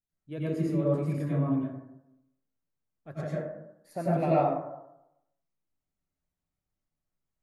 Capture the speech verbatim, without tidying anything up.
या किसी और चीज के मामले में। अच्छा, सनफ्लावर।